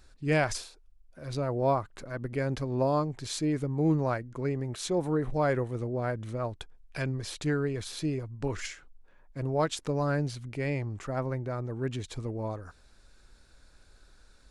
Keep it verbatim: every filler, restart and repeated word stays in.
Yes, as I walked, I began to long to see the moonlight gleaming silvery white over the wide veldt and mysterious sea of bush, and watch the lines of game travelling down the ridges to the water.